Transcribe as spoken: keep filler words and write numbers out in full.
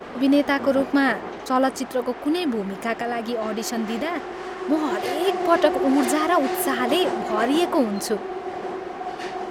अभिनेताका रूपमा चलचित्रको कुनै भूमिकाका लागि अडिसन दिँदा म हरेक पटक ऊर्जा र उत्साहले भरिएको हुन्छु।